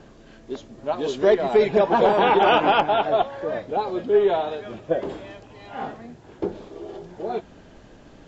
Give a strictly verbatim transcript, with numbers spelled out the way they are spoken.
Just, just scrape your feet a couple times. That was me on it. What?